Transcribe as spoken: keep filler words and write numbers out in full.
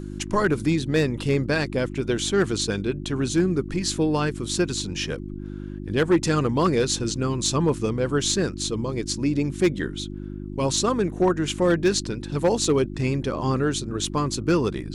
Part of these men came back after their service ended to resume the peaceful life of citizenship, and every town among us has known some of them ever since among its leading figures, while some in quarters far distant have also attained to honors and responsibilities.